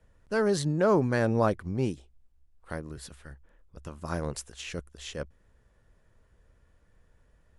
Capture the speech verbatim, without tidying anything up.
"There is no man like me," cried Lucifer, with a violence that shook the ship.